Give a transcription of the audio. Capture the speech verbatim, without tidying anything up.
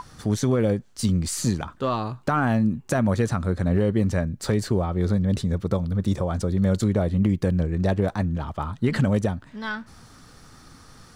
不是为了警示啦。对啊，当然在某些场合可能就会变成催促啊，比如说你那边停着不动，那边低头玩手机，没有注意到已经绿灯了，人家就会按喇叭，也可能会这样。那